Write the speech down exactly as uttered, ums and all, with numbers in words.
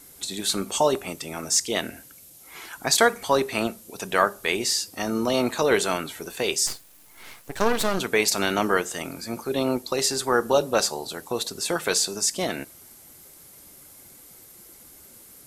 to do some poly painting on the skin. I start poly paint with a dark base and lay in color zones for the face. The color zones are based on a number of things, including places where blood vessels are close to the surface of the skin.